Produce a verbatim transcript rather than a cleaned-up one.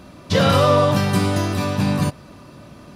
Joe.